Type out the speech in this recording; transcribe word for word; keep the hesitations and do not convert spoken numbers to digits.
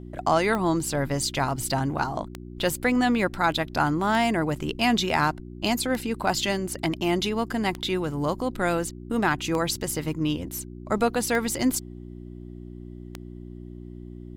Get all your home service jobs done well. Just bring them your project online or with the Angie app, answer a few questions, and Angie will connect you with local pros who match your specific needs. Or book a service instantly.